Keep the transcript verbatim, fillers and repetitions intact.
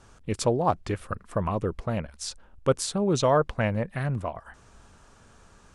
It's a lot different from other planets, but so is our planet Anvar.